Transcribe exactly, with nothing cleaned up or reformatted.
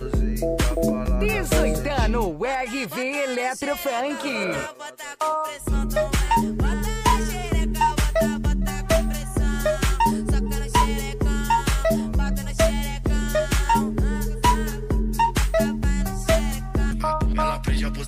dezoitano, o R V Eletrofunk. Ela prende a